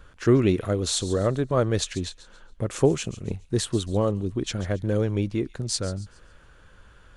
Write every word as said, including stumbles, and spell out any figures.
Truly, I was surrounded by mysteries, but fortunately this was one with which I had no immediate concern.